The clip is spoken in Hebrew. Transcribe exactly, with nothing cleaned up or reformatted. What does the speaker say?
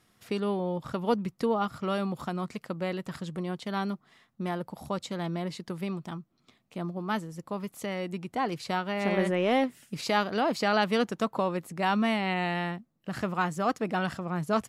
אפילו חברות ביטוח לא היו מוכנות לקבל את החשבוניות שלנו מהלקוחות שלהם, מאלה שטובים אותם. כי אמרו, מה זה? זה קובץ דיגיטלי, אפשר... אפשר לזייף? אפשר, לא, אפשר להעביר את אותו קובץ גם לחברה הזאת וגם לחברה הזאת,